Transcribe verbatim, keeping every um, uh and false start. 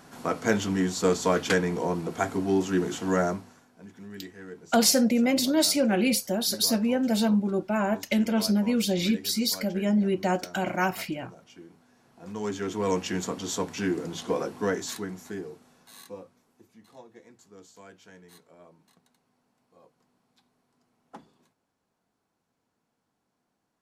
Like Pendulum uses sidechaining on the Pack of Wolves remix for Ram. Els sentiments nacionalistes s'havien desenvolupat entre els nadius egipcis que havien lluitat a Ràfia.